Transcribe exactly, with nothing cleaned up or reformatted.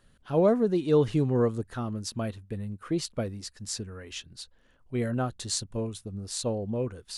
However the ill humor of the Commons might have been increased by these considerations, we are not to suppose them the sole motives.